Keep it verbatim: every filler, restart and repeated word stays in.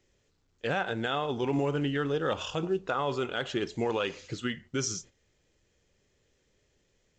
Yeah, and now a little more than a year later, a hundred thousand. Actually, it's more like because we this is